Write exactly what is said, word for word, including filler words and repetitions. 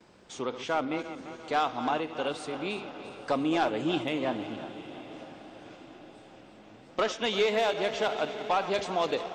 सुरक्षा में क्या हमारी तरफ से भी कमियां रही हैं या नहीं? प्रश्न ये है अध्यक्ष उपाध्यक्ष महोदय,